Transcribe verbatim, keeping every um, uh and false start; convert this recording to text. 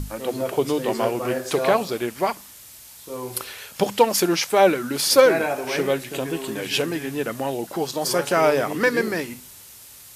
dans mon chrono, dans ma rubrique Tokar, vous allez le voir. Pourtant, c'est le cheval, le seul cheval du Quintet qui n'a jamais gagné la moindre course dans sa carrière. Mais, mais, mais,